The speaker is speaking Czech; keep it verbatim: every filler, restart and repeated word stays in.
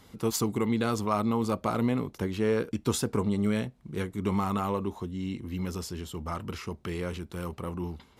To soukromí dá zvládnout za pár minut, takže i to se proměňuje. Jak kdo má náladu chodí, víme zase, že jsou barbershopy a že to je opravdu